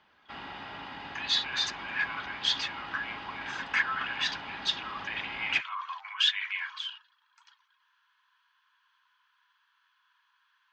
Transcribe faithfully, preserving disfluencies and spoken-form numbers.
This estimate happens to agree with current estimates of the age of Homo sapiens.